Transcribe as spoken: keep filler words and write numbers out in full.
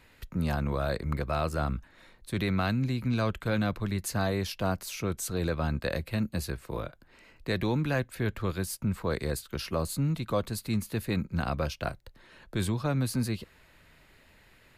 Januar im Gewahrsam. Zu dem Mann liegen laut Kölner Polizei staatsschutzrelevante Erkenntnisse vor. Der Dom bleibt für Touristen vorerst geschlossen, die Gottesdienste finden aber statt. Besucher müssen sich